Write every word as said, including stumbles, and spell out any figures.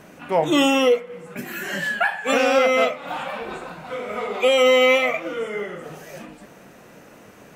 Kom. Uh. Uh. Uh.